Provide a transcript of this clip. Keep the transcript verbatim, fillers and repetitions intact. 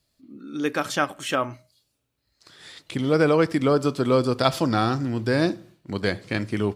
לכך שאנחנו שם. כאילו, לא יודע, לא ראיתי לא את זאת ולא את זאת, אף עונה, אני מודה, מודה, כן, כאילו,